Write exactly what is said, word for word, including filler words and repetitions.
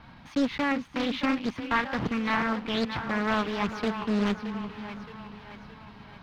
Seashore Station is part of the narrow-gauge Monrovia Circuit.